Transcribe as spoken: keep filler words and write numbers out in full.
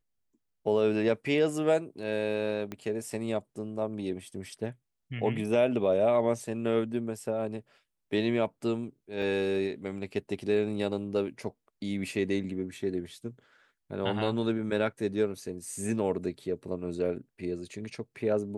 Olabilir. Ya piyazı ben eee, bir kere senin yaptığından bir yemiştim işte. Hı O hı. güzeldi bayağı ama senin övdüğün mesela hani benim yaptığım eee, memlekettekilerin yanında çok iyi bir şey değil gibi bir şey demiştin. Hani ondan Aha. dolayı bir merak da ediyorum seni. Sizin oradaki yapılan özel piyazı. Çünkü çok piyaz